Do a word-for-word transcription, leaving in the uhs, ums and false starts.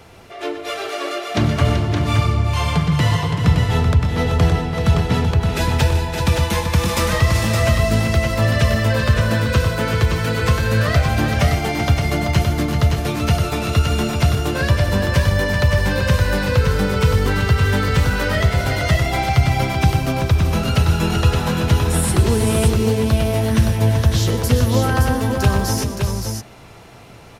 Sous les lumières, je te vois danser.